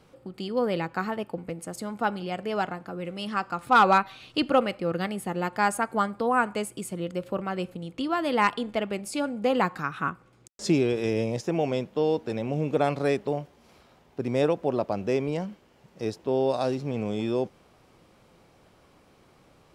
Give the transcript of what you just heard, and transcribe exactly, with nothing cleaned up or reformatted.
ejecutivo de la Caja de Compensación Familiar de Barrancabermeja, CAFABA, y prometió organizar la casa cuanto antes y salir de forma definitiva de la intervención de la Caja. Sí, en este momento tenemos un gran reto, primero por la pandemia. Esto ha disminuido